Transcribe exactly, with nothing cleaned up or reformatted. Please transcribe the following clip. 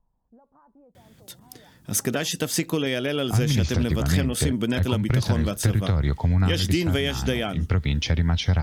אז כדאי שתפסיקו לילל על זה שאתם לבדכם נושאים בנטל הביטחון והצבא. יש דין ויש דיין.